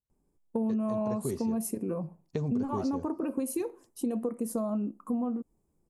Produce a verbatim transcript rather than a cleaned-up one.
El, el unos, ¿cómo prejuicio. decirlo? Es un No, no prejuicio. por prejuicio, sino porque son como